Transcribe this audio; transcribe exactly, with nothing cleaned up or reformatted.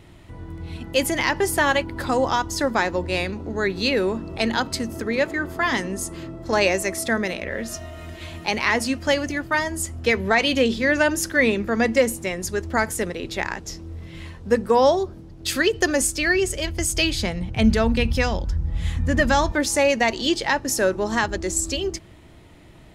It's an episodic co-op survival game where you and up to three of your friends play as exterminators. And as you play with your friends, get ready to hear them scream from a distance with proximity chat. The goal? Treat the mysterious infestation and don't get killed. The developers say that each episode will have a distinct